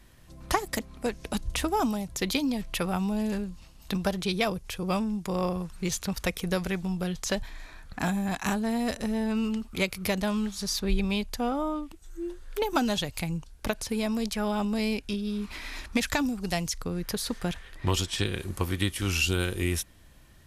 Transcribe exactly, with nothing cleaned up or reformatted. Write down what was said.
Tak, odczuwamy, codziennie odczuwamy, tym bardziej ja odczuwam, bo jestem w takiej dobrej bąbelce, ale jak gadam ze swoimi, to nie ma narzekań. Pracujemy, działamy i mieszkamy w Gdańsku i to super. Możecie powiedzieć już, że jest